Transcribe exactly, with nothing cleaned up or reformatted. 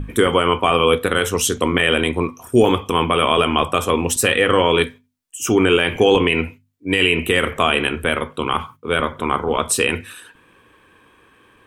työvoimapalveluiden resurssit on meillä niin kuin huomattavan paljon alemmalla tasolla. Musta se ero oli suunnilleen kolmin nelinkertainen verrattuna, verrattuna Ruotsiin.